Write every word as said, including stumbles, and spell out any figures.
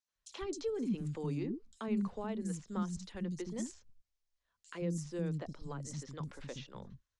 Can I do anything for you? I inquired in the smartest tone of business. I observed that politeness is not professional.